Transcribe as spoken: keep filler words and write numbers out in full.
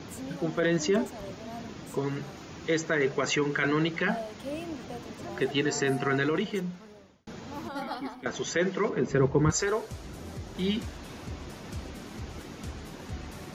circunferencia con esta ecuación canónica que tiene centro en el origen. Aquí está su centro, el cero coma cero, y